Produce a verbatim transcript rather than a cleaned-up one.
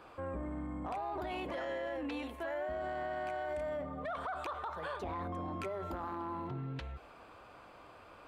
Ombré de mille feux, regardons devant.